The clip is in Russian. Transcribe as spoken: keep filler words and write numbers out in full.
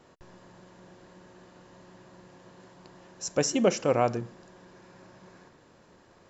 спасибо что рады